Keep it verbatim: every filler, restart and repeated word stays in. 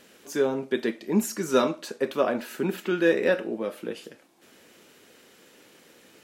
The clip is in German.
Der Ozean bedeckt insgesamt etwa ein Fünftel der Erdoberfläche.